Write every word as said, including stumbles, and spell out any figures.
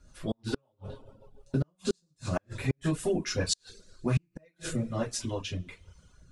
wandered on, and after some time came to a fortress, where he begged for a night's lodging.